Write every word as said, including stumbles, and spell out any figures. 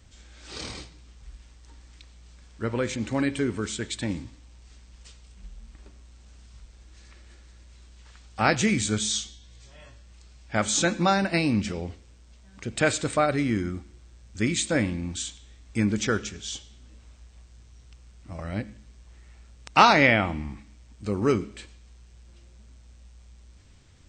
Revelation twenty-two, verse sixteen. I, Jesus, have sent mine angel to testify to you these things in the churches. All right. I am the root